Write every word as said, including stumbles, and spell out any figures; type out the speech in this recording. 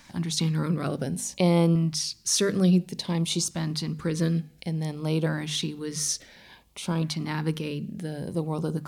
understand her own relevance. And certainly the time she spent in prison, and then later as she was trying to navigate the, the world of the